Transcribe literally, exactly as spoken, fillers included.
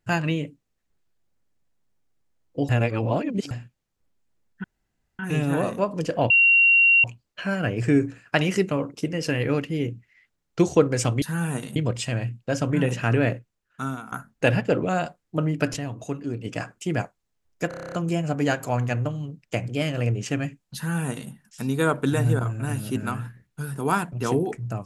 ข้างนี้โอ้อะไรกันวะใช่เออใช่ว่าว่ามันจะออกท่าไหนคืออันนี้คือเราคิดใน ซี เอ็น เอ อาร์ ไอ โอ ที่ทุกคนเป็นซอมบี้ใช่หมดใช่ไหมและซอมบี้ใช่เดินช้าด้วยอ่าแต่ถ้าเกิดว่ามันมีปัจจัยของคนอื่นอีกอะที่แบบก็ต้องแย่งทรัพยากรกันต้องแข่งแย่งอะไรกันอีกใช่ไหมใช่อันนี้ก็เป็นเออเรื่องที่แบบเออน่าเออเออคิดเนาะเออแต่ว่าต้องเดี๋ยวคิดกันต่อ